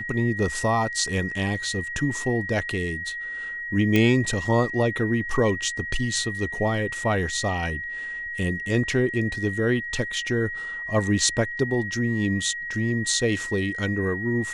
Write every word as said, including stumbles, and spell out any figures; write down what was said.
accompany the thoughts and acts of two full decades, remain to haunt like a reproach the peace of the quiet fireside, and enter into the very texture of respectable dreams dreamed safely under a roof